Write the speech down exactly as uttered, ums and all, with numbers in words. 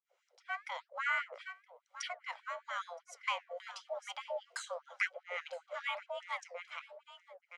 ถ้าเกิดว่าถ้าเกิดว่าเรา spend โดยที่เราไม่ได้ของกลับมาหมายถึงว่าเราไม่ได้เงินจากการขาย